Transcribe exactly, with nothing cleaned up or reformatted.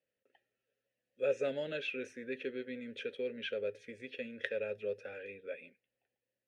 و زمانش رسیده که ببینیم چطور می‌شود فیزیک این خرد را تغییر دهیم.